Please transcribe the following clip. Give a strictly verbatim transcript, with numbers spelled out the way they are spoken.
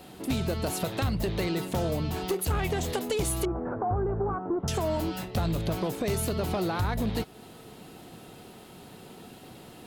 Wieder das verdammte Telefon, die Zahl der Statistik, alle warten schon. Dann noch der Professor, der Verlag und die